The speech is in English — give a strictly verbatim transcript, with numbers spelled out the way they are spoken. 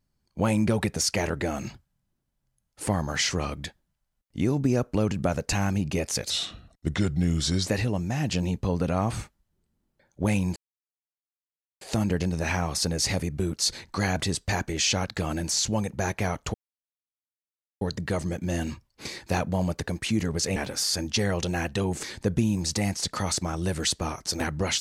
Wayne, go get the scattergun. Farmer shrugged. You'll be uploaded by the time he gets it. The good news is that he'll imagine he pulled it off. Wayne thundered into the house in his heavy boots, grabbed his pappy's shotgun, and swung it back out toward the government men. That one with the computer was aimed at us, and Gerald and I dove. The beams danced across my liver spots, and I brushed